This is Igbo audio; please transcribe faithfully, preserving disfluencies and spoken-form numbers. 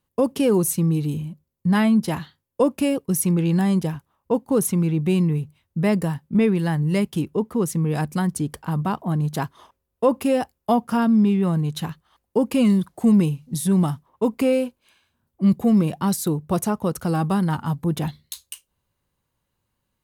oke osimiri Niger, oke osimiri Niger, oke osimiri Benue, Berger, Maryland, Lekki, oke osimiri Atlantic, Aba, Onitsha, oke ọka mmiri Onitsha, oke nkume Zuma, oke nkume Aso, Port Harcourt, Calabar na Abuja.